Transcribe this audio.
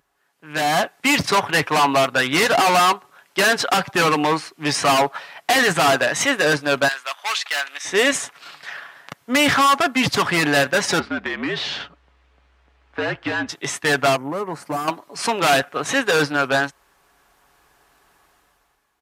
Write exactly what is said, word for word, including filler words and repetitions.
və bir çox reklamlarda yer alan gənc aktyorumuz Vüsal Əlizadə. Siz də öz növbənizdə xoş gəlmişsiniz. Meyxanada bir çox yerlərdə sözünü demiş və gənc istedadlı Ruslan Sumqayıtdır. Siz də öz növbənizdə